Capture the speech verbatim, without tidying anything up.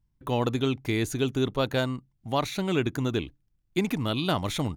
കോടതികൾ കേസുകൾ തീർപ്പാക്കാൻ വർഷങ്ങൾ എടുക്കുന്നതിൽ എനിക്ക് നല്ല അമർഷമുണ്ട്.